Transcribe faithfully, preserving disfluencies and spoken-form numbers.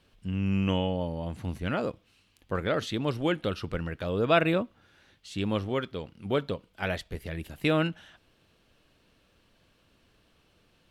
no han funcionado. Porque claro, si hemos vuelto al supermercado de barrio, si hemos vuelto, vuelto a la especialización,